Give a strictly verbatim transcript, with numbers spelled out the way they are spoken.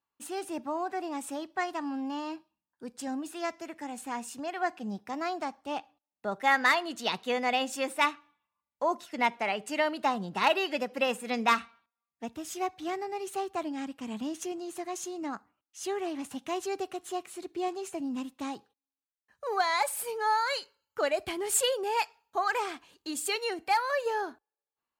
せいぜい盆踊りが精一杯だもんね。うちお店やってるからさ、閉めるわけにいかないんだって。僕は毎日野球の練習さ。大きくなったらイチローみたいに大リーグでプレーするんだ。私はピアノのリサイタルがあるから練習に忙しいの。将来は世界中で活躍するピアニストになりたい。うわあ、すごい。これ楽しいね。ほら、一緒に歌おうよ。